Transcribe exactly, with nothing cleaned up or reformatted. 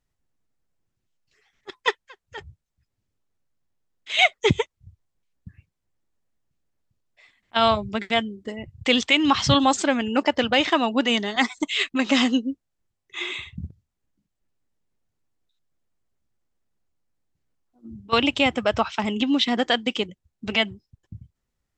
اه بجد، تلتين محصول مصر من النكت البايخة موجود هنا. بجد. بقول لك ايه، هتبقى تحفة، هنجيب مشاهدات قد كده. بجد.